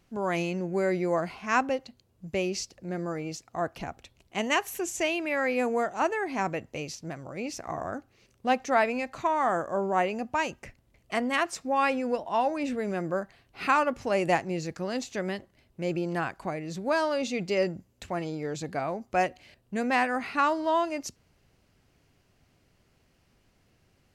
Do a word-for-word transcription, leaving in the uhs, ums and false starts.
brain where your habit-based memories are kept. And that's the same area where other habit-based memories are, like driving a car or riding a bike. And that's why you will always remember how to play that musical instrument, maybe not quite as well as you did twenty years ago, but no matter how long it's